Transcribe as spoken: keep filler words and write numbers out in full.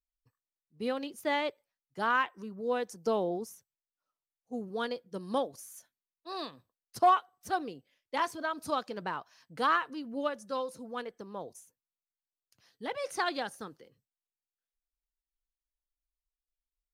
Bionit said, God rewards those who want it the most. Mm, talk to me. That's what I'm talking about. God rewards those who want it the most. Let me tell y'all something.